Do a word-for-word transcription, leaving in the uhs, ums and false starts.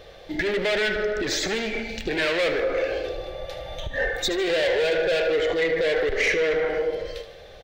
Peanut butter is sweet, and I love it. So we have red peppers, green peppers, shrimp,